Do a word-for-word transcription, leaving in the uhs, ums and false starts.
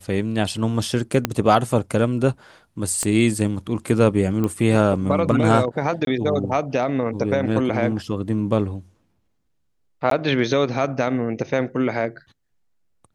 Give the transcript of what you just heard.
فاهمني، عشان هم الشركات بتبقى عارفة الكلام ده، بس ايه زي ما تقول كده بيعملوا فيها من فرض دماغي، بنها. او في حد بيزود و... حد يا عم، ما انت فاهم وبيعملوا كل كأنهم حاجه. مش واخدين بالهم. محدش بيزود حد يا عم، ما انت فاهم كل حاجه.